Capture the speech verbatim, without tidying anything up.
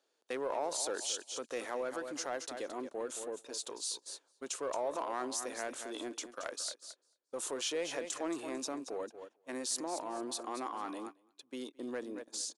They were all searched, but they however contrived to get on board four pistols, which were all the arms they had for the enterprise. The Forget had twenty hands on board, and his small arms on the awning to be in readiness.